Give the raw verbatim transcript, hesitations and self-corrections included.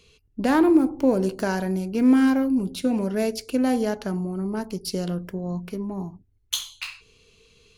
Dano mapol i kare-ni gimaro mucomo rec ki layata munu ma kicelo two ki mo.